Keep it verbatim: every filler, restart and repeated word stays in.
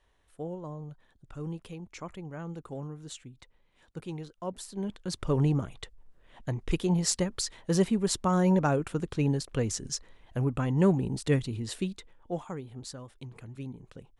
Before long, the pony came trotting round the corner of the street, looking as obstinate as pony might, and picking his steps as if he were spying about for the cleanest places, and would by no means dirty his feet or hurry himself inconveniently.